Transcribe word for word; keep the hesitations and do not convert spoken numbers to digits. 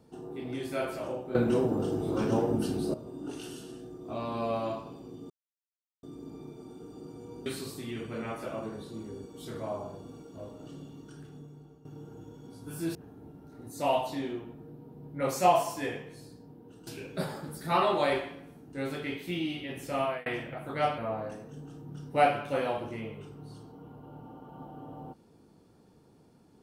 You can use that to open doors, like homes and stuff. Uh, useless to you, but not to others who survive. Uh, so this is in Saw two. No, Saw six. It's kind of like there's like a key inside. I forgot that I who had to play all the games.